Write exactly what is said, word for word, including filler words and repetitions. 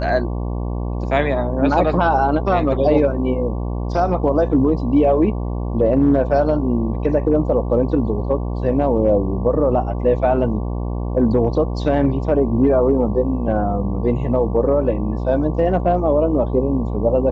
اقل. انت فاهم يعني معاك مثلا. حق، انا يعني انت فاهمك، بدل. ايوه يعني فاهمك والله في البوينت دي قوي. لان فعلا كده كده انت لو قارنت الضغوطات هنا و- وبره، لا هتلاقي فعلا الضغوطات، فاهم، في فرق كبير قوي ما بين ما بين هنا وبره. لان فاهم انت هنا، فاهم، اولا واخيرا في بلدك